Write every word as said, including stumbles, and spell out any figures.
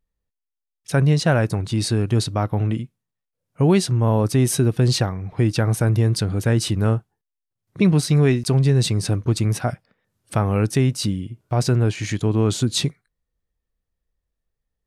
三天下来总计是六十八公里。而为什么这一次的分享会将三天整合在一起呢？并不是因为中间的行程不精彩，反而这一集发生了许许多多的事情。